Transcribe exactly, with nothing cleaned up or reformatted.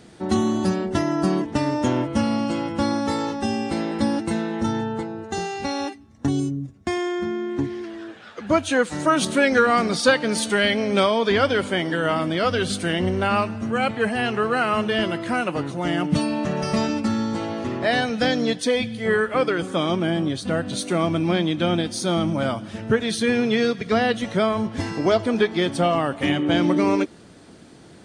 Put your first finger on the second string, no, the other finger on the other string. Now wrap your hand around in a kind of a clamp. And then you take your other thumb and you start to strum, and when you done it some, well, pretty soon you'll be glad you come. Welcome to Guitar Camp, and we're gonna